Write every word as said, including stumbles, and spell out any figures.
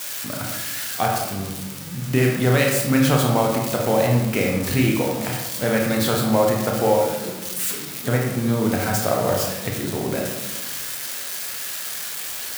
Att det, jag vet människor som var och tittade på Endgame tre gånger. Jag vet människor som var och tittade på, jag vet inte nu den här Star Wars-episoden.